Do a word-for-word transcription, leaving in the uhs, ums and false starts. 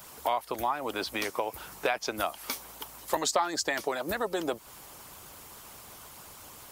off the line with this vehicle, that's enough. From a styling standpoint, I've never been the